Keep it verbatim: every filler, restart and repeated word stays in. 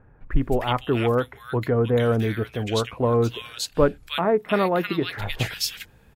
people after work will go there and they're just in work clothes. But I kind of like to get dressed.